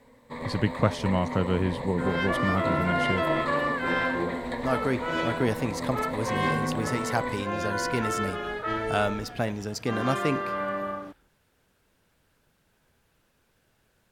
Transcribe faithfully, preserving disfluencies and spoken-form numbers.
it's a big question mark over his what, what, what's going to happen for next year. No, I agree. I agree. I think he's comfortable, isn't he? He's, he's happy in his own skin, isn't he? Um, he's playing in his own skin, and I think